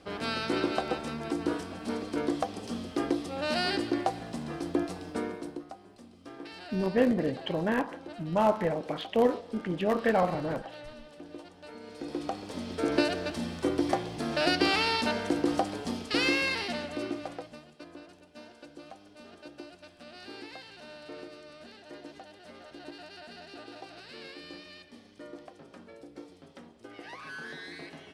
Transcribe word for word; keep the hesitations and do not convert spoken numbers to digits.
Novembre tronat, mal per al pastor i pitjor per al ramat.